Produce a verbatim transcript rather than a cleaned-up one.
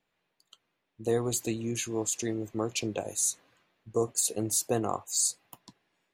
There was the usual stream of merchandise, books and spin-offs.